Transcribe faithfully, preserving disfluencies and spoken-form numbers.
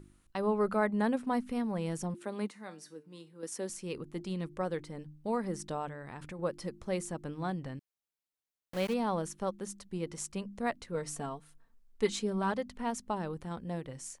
I will regard none of my family as on friendly terms with me who associate with the Dean of Brotherton or his daughter after what took place up in London." Lady Alice felt this to be a distinct threat to herself, but she allowed it to pass by without notice.